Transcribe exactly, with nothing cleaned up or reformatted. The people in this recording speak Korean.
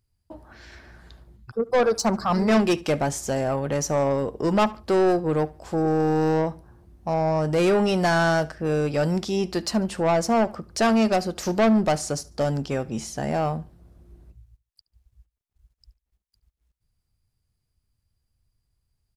그거를 참 감명 깊게 봤어요. 그래서 음악도 그렇고, 어, 내용이나 그 연기도 참 좋아서 극장에 가서 두 번 봤었던 기억이 있어요.